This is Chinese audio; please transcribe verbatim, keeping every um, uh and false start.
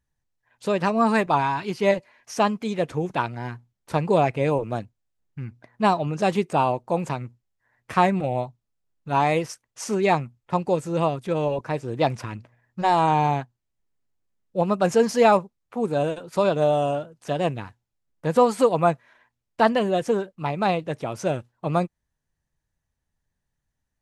所以他们会把一些 三 D 的图档啊传过来给我们，嗯，那我们再去找工厂开模来试样，通过之后就开始量产。那我们本身是要负责所有的责任的，等于说是我们担任的是买卖的角色，我们